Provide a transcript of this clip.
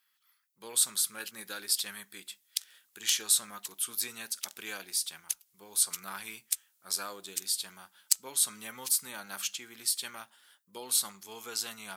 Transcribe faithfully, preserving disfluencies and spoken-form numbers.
Bol som smedný, dali ste mi piť. Prišiel som ako cudzinec a prijali ste ma. Bol som nahý a zaodeli ste ma. Bol som nemocný a navštívili ste ma. Bol som vo väzení a